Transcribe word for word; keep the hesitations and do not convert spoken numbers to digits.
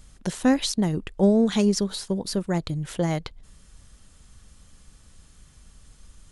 The first note, all Hazel's thoughts of Reddin fled.